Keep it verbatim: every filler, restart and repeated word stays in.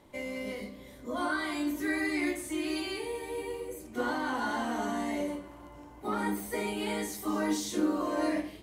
lying through your teeth, but one thing is for sure.